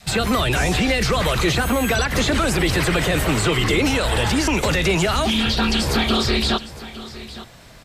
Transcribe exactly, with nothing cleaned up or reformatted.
J neun, ein Teenage-Robot, geschaffen, um galaktische Bösewichte zu bekämpfen. So wie den hier oder diesen oder den hier auch.